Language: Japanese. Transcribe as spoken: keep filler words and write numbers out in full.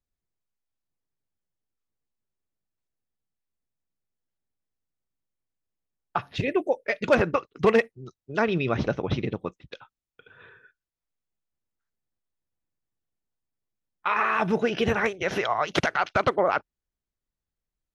あ、知床、え、ごめんなさい、ど、どれ、何見ましたそこ、知床って言ったら。ああ、僕行けてないんですよ。行きたかったところ。